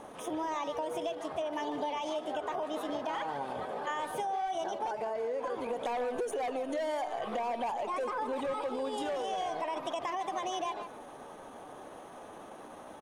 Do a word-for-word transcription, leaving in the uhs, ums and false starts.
Semua ahli kaunseling kita memang beraya tiga tahun di sini dah. Uh, so yang ni pun gaya kalau tiga tahun tu selalunya dah nak ke penghujung-penghujung. Kalau tiga tahun tu maknanya dah